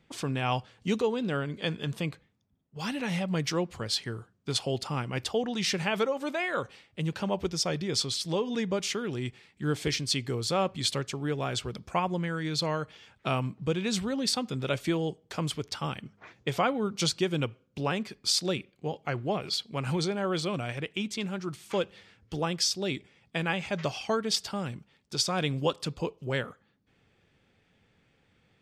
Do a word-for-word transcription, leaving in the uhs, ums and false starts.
from now, you'll go in there and, and, and think, why did I have my drill press here this whole time? I totally should have it over there. And you'll come up with this idea. So slowly but surely, your efficiency goes up. You start to realize where the problem areas are. Um, but it is really something that I feel comes with time. If I were just given a blank slate, well, I was. When I was in Arizona, I had an eighteen hundred foot blank slate, and I had the hardest time deciding what to put where.